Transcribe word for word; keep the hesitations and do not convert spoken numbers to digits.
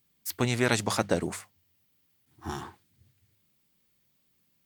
sponiewierać bohaterów. A.